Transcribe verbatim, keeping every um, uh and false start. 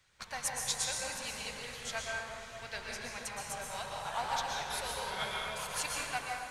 Қытай спортшысы өз елінде өз жағы ода өзге мотивация болады. Алғашқы сол секундтарда